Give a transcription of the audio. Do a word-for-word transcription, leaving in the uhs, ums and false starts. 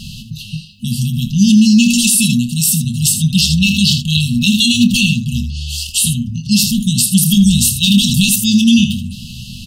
Ох, ребята, ну некрасиво, некрасиво, некрасиво. Ты что, мне тоже полил, да я не полил, блин. Что, успокойся, успокойся. Ребят, две с половиной минуты.